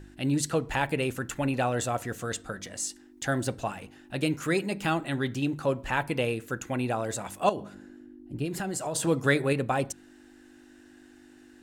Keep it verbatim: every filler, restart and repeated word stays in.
and use code PACKADAY for twenty dollars off your first purchase. Terms apply. Again, create an account and redeem code PACKADAY for twenty dollars off. Oh, and Game Time is also a great way to buy t-